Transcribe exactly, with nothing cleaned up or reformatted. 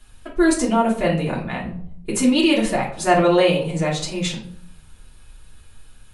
Outburst did not offend the young man. Its immediate effect was that of allaying his agitation.